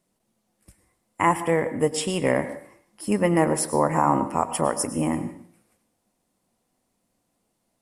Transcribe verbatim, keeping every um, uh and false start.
After "The Cheater", Cuban never scored high on the pop charts again.